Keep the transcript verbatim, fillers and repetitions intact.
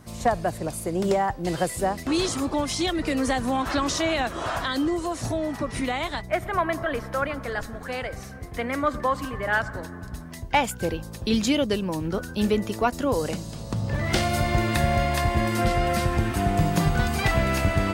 شابة فلسطينية من غزة. Oui, je vous confirme que nous avons enclenché un nouveau front populaire. Este momento en la historia en que las mujeres tenemos voz y liderazgo. Esteri, il giro del mondo in ventiquattro ore.